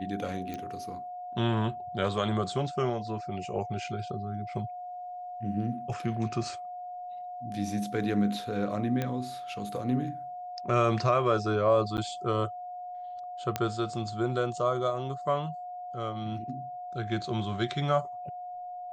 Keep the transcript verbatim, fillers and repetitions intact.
wie die dahin geht oder so. Mhm. Ja, so Animationsfilme und so finde ich auch nicht schlecht. Also, hier gibt schon Mhm. auch viel Gutes. Wie sieht's bei dir mit äh, Anime aus? Schaust du Anime? Ähm, teilweise, ja. Also, ich, äh, ich habe jetzt letztens Vinland Saga angefangen. Ähm, Mhm. Da geht es um so Wikinger.